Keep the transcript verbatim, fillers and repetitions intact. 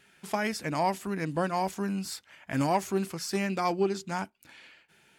sacrifice and offering and burnt offerings and offering for sin thou wouldest not.